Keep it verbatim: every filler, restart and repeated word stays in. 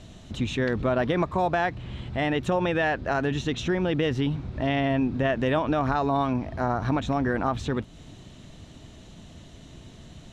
too sure, but I gave them a call back and they told me that uh, they're just extremely busy and that they don't know how long, uh, how much longer an officer would